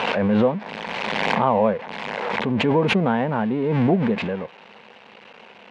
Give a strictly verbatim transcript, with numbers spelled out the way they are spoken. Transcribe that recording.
Amazon? हां हय, तुमचे कडसून हांवें हालीं एक बूक घेतलेलो.